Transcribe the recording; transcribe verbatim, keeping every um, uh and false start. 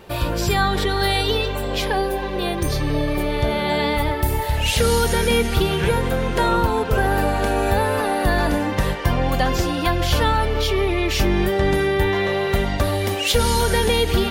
小手为一成年间，输在你骗人道本，不当夕阳山之石，输在你骗